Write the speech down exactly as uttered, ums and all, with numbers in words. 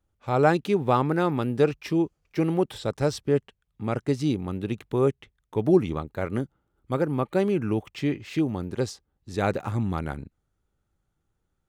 حالانٛکہِ وامانا منٛدر چھُ چُنمُت سطحس پٮ۪ٹھ مرکٔزی منٛدرٕک پٲٹھۍ قبوٗل یِوان کرنہٕ، مگر مقٲمی لوک چھِ شیو منٛدرس زِیٛادٕ اہم مانان۔